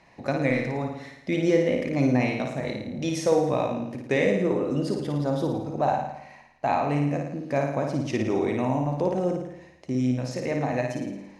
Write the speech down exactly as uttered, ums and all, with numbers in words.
của các nghề thôi. Tuy nhiên ấy, cái ngành này nó phải đi sâu vào thực tế, ví dụ là ứng dụng trong giáo dục của các bạn, tạo lên các các quá trình chuyển đổi nó nó tốt hơn thì nó sẽ đem lại giá trị.